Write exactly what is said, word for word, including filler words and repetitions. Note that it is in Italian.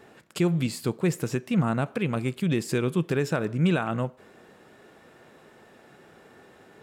che ho visto questa settimana prima che chiudessero tutte le sale di Milano